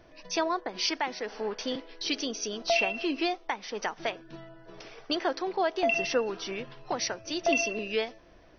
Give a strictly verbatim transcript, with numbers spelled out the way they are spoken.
前往本市办税服务厅需进行全预约办税缴费。您可通过电子税务局或手机进行预约。